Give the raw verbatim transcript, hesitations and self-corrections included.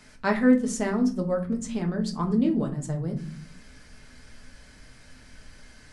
I heard the sounds of the workmen's hammers on the new one as I went.